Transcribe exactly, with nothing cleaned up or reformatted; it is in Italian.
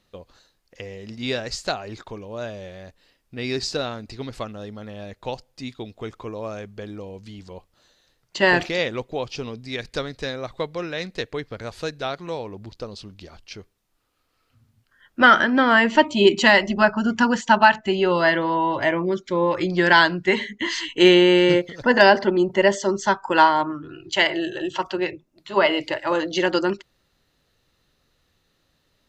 E gli resta il colore nei ristoranti, come fanno a rimanere cotti con quel colore bello vivo? Certo. Perché lo cuociono direttamente nell'acqua bollente e poi per raffreddarlo lo buttano sul ghiaccio. Ma no, infatti, cioè, tipo, ecco, tutta questa parte io ero, ero molto ignorante e poi tra l'altro mi interessa un sacco la, cioè, il, il fatto che tu hai detto, ho girato tante